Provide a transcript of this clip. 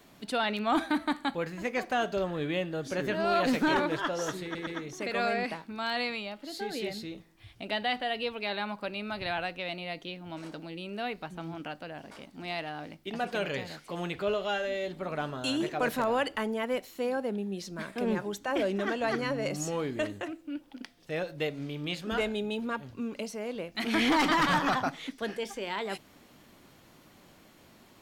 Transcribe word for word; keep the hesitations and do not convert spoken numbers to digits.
Mucho ánimo. Pues dice que está todo muy bien, ¿no? Precios sí. muy asequibles, todo, sí. sí. Se pero, comenta. Madre mía, pero todo sí, bien. Sí, sí. Encantada de estar aquí porque hablamos con Inma, que la verdad que venir aquí es un momento muy lindo y pasamos un rato, la verdad que muy agradable. Inma Torres, comunicóloga del programa. Y, de por favor, añade C E O de mí misma, que me ha gustado y no me lo añades. Muy bien. C E O de mí misma. De mí misma S L. Ponte S A, ya.